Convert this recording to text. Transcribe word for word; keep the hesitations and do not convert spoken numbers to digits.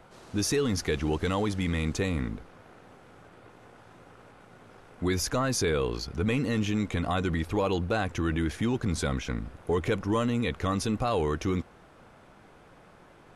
The sailing schedule can always be maintained. With SkySails, the main engine can either be throttled back to reduce fuel consumption or kept running at constant power to